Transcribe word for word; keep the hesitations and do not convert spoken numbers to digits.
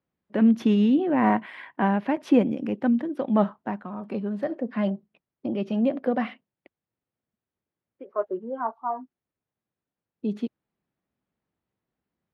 tâm trí và, à, phát triển những cái tâm thức rộng mở và có cái hướng dẫn thực hành những cái chánh niệm cơ bản. Chị có tính đi học không? Thì chị